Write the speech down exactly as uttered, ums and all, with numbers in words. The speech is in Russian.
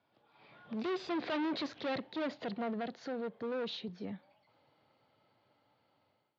Весь симфонический оркестр на Дворцовой площади.